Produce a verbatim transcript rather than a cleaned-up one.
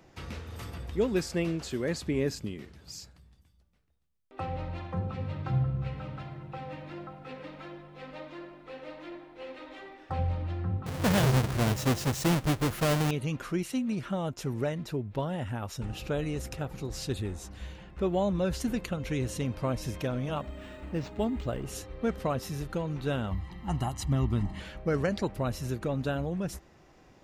You're listening to S B S News. The housing crisis has seen people finding it increasingly hard to rent or buy a house in Australia's capital cities. But while most of the country has seen prices going up, there's one place where prices have gone down, and that's Melbourne, where rental prices have gone down almost